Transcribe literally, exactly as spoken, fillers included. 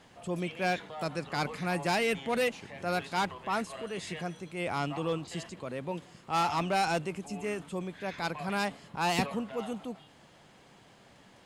শ্রমিকরা তাদের কারখানায় যায়, এরপরে তারা কাঠ পাঞ্চ করে সেখান থেকে আন্দোলন সৃষ্টি করে। এবং আমরা দেখেছি যে শ্রমিকরা কারখানায় এখন পর্যন্ত